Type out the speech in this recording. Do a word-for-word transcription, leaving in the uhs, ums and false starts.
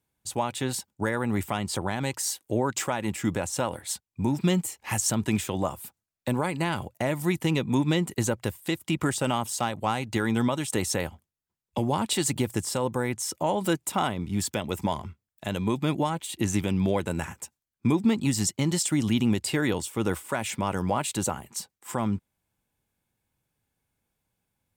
Swatches, rare and refined ceramics, or tried and true bestsellers, Movement has something she'll love. And right now, everything at Movement is up to fifty percent off site-wide during their Mother's Day sale. A watch is a gift that celebrates all the time you spent with Mom. And a Movement watch is even more than that. Movement uses industry-leading materials for their fresh, modern watch designs. From